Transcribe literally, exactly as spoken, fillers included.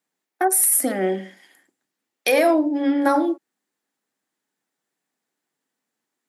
Assim, eu não